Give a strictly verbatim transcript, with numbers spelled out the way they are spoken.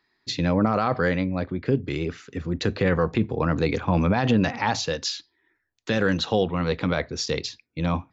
You know, we're not operating like we could be if, if we took care of our people whenever they get home. Imagine the assets veterans hold whenever they come back to the States. You know,